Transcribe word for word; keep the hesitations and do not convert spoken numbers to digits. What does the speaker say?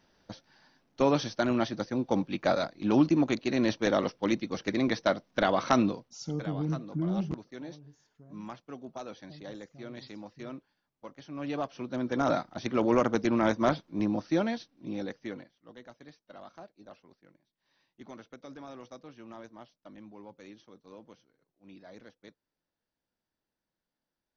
Todos están en una situación complicada y lo último que quieren es ver a los políticos que tienen que estar trabajando, trabajando para dar soluciones, más preocupados en si hay elecciones y emoción, porque eso no lleva absolutamente nada. Así que lo vuelvo a repetir una vez más, ni mociones ni elecciones. Lo que hay que hacer es trabajar y dar soluciones. Y con respecto al tema de los datos, yo una vez más también vuelvo a pedir sobre todo pues unidad y respeto.